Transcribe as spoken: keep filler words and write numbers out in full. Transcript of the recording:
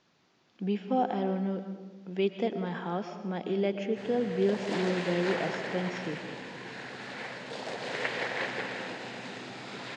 Before I renovated my house, my electrical bills were very expensive.